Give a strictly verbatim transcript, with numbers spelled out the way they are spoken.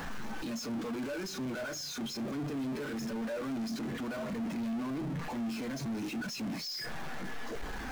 Las autoridades húngaras subsecuentemente restauraron la estructura Pretiliano con ligeras modificaciones.